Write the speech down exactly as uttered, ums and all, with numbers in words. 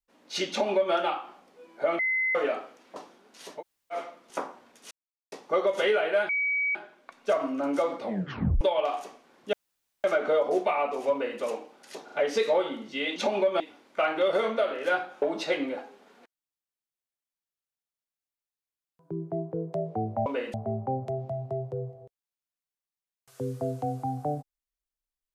切葱咁樣啦，向推啦。佢個比例咧就唔能夠同多啦，因因為佢好霸道個味道，係適可而止。葱咁樣，但佢香得嚟咧好清嘅味。